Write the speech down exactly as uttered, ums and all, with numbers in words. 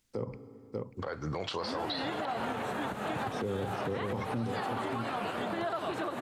So, so. Bah, dedans, tu vois ça aussi. C'est, c'est, par contre,